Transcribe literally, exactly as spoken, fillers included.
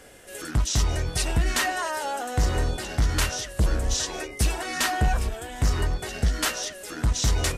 Turn it up. Turn it up.